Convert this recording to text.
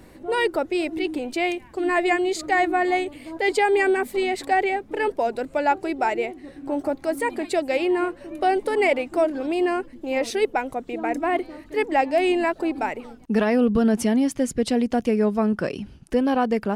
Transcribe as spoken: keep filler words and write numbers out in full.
Noi, copiii prichincei, cum n-aveam nici caiva lei, degeam i-am afrieșcare prâm poduri pe la cuibare. Cu un cotcoțeacă ce-o găină, pe întuneric ori lumină, nieșui pan copii barbari, drept la găini la cuibare. Graiul bănățean este specialitatea Iovancăi. Tânăra declară